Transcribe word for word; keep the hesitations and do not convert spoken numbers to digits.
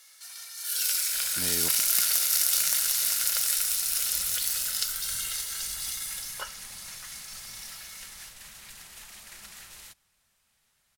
Mais bon.